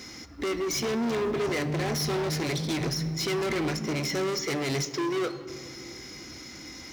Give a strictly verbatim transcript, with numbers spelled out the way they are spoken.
Perdición y Hombre de Atrás son los elegidos, siendo remasterizados en el estudio